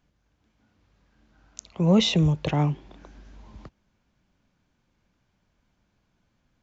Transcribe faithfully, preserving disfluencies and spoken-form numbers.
восемь утра